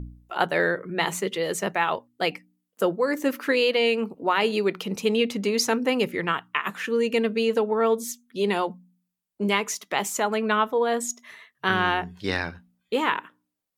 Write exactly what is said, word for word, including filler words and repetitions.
other messages about like the worth of creating, why you would continue to do something if you're not actually going to be the world's, you know, next best-selling novelist. Uh, mm, yeah. Yeah.